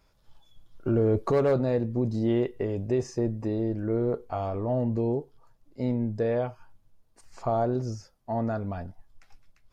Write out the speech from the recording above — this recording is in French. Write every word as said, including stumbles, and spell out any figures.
Le colonel Boudier est décédé le à Landau in der Pfalz en Allemagne.